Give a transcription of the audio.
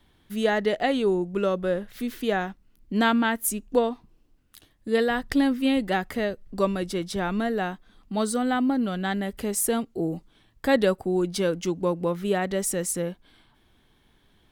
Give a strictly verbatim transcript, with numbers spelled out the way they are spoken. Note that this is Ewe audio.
vi aɖe eye wògblɔ be fifia na mati kpɔ. Ɣe la klẽ vie gake gɔmedzedzea me la, mɔzɔla menɔ naneke sem o, ke ɖeko wòdze dzogbɔgbɔ vi aɖe sese.